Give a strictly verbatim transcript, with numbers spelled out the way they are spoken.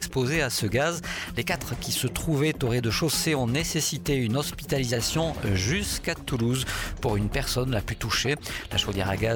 Exposés à ce gaz, les quatre qui se trouvaient au rez-de-chaussée ont nécessité une hospitalisation jusqu'à Toulouse pour une personne la plus touchée. La chaudière à gaz